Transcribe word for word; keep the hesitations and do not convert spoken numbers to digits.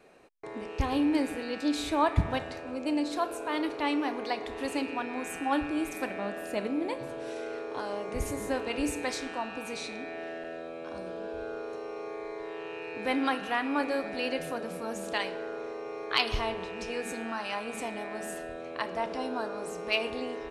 The time is a little short, but within a short span of time I would like to present one more small piece for about seven minutes. Uh, this is a very special composition. Uh, when my grandmother played it for the first time, I had tears in my eyes, and I was, at that time I was barely